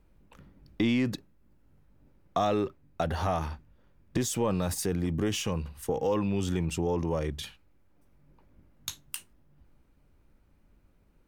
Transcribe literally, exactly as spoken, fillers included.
Eid al-Adha. This one a celebration for all Muslims worldwide.